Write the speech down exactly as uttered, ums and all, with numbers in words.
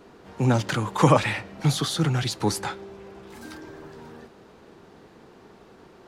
Un altro cuore. Non so solo una risposta.